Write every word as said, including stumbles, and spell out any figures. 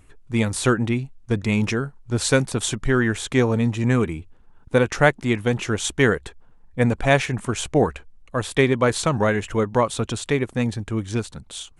The uncertainty, the danger, the sense of superior skill and ingenuity that attract the adventurous spirit, and the passion for sport are stated by some writers to have brought such a state of things into existence.